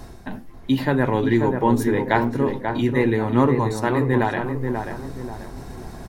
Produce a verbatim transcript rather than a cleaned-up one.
hija de Rodrigo Ponce de Castro y de Leonor González de Lara.